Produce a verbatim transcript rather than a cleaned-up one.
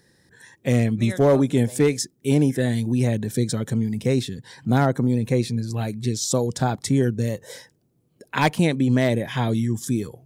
And before we can fix anything, we had to fix our communication. Now our communication is like just so top tier that I can't be mad at how you feel.